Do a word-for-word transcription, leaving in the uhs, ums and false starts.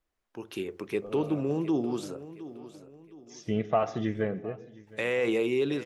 Por quê? Porque todo mundo usa. Sim, fácil de vender. É, e aí ele